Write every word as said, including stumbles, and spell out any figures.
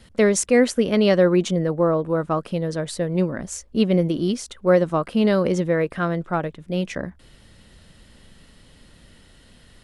There is scarcely any other region in the world where volcanoes are so numerous, even in the East, where the volcano is a very common product of nature.